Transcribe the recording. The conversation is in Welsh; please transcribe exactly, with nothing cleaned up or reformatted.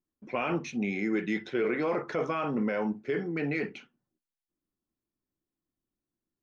Plant ni wedi clirio'r cyfan mewn pum munud.